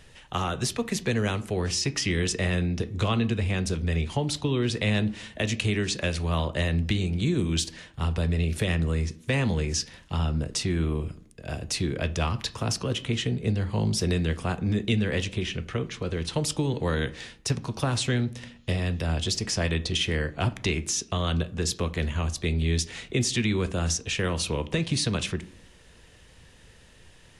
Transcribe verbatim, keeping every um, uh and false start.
Uh, this book has been around for six years and gone into the hands of many homeschoolers and educators as well, and being used uh, by many families families um, to uh, to adopt classical education in their homes and in their cla- in their education approach, whether it's homeschool or a typical classroom. And uh, just excited to share updates on this book and how it's being used. In studio with us, Cheryl Swope. Thank you so much for